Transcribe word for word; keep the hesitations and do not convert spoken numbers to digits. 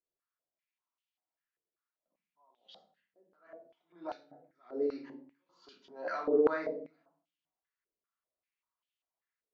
عليه أو رواية